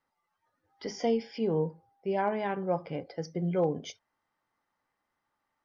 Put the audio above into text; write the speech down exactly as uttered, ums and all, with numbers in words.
To save fuel, the Ariane rocket has been launched.